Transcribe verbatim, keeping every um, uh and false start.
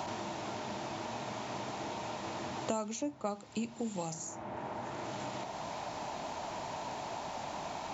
так же, как и у вас.